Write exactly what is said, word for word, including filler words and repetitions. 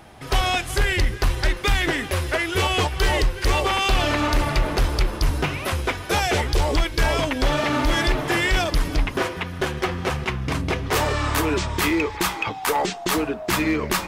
With a